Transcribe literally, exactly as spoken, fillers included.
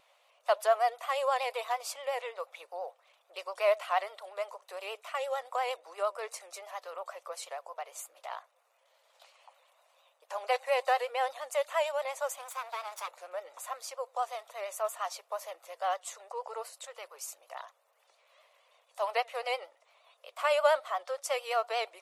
협정은 타이완에 대한 신뢰를 높이고 미국의 다른 동맹국들이 타이완과의 무역을 증진하도록 할 것이라고 말했습니다. 덩 대표에 따르면 현재 타이완에서 생산되는 제품은 삼십오 퍼센트에서 사십 퍼센트가 중국으로 수출되고 있습니다. 덩 대표는 타이완 반도체 기업의